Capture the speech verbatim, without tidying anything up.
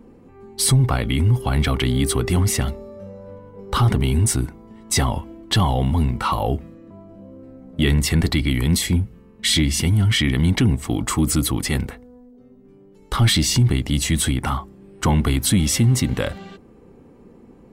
松柏林环绕着一座雕像，它的名字叫赵孟陶。眼前的这个园区是咸阳市人民政府出资组建的，它是西北地区最大、装备最先进的